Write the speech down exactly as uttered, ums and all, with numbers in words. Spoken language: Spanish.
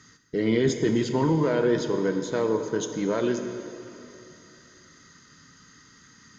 En este mismo lugar es organizado festivales